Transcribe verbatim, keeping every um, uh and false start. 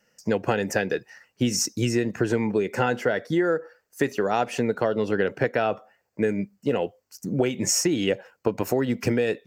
no pun intended. He's he's in presumably a contract year, fifth year option the Cardinals are going to pick up, and then, you know, wait and see. But before you commit